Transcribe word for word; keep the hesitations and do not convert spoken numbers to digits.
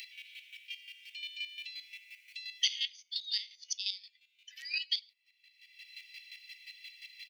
Pass the left in through the